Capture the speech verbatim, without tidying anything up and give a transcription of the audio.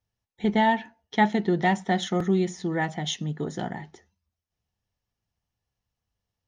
پدر کف دو دستش را روی صورتش میگذارد